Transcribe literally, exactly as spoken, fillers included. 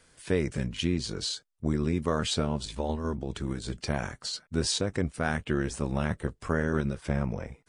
Faith in Jesus, we leave ourselves vulnerable to his attacks. The second factor is the lack of prayer in the family.